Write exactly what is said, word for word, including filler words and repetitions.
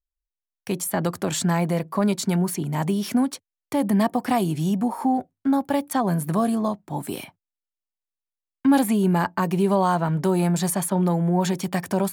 Keď sa doktor Schneider konečne musí nadýchnuť, Ted na pokraji výbuchu, no predsa len zdvorilo povie. Mrzí ma, ak vyvolávam dojem, že sa so mnou môžete takto rozprávať.